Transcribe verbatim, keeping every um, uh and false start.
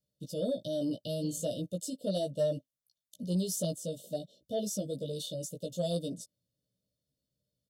Peter, um, and uh, in particular the, the new sets of uh, policy and regulations that are driving